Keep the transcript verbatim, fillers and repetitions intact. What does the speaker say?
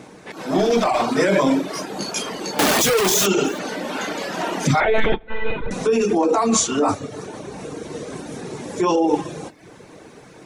五党联盟就是台湾，所以我当时啊就。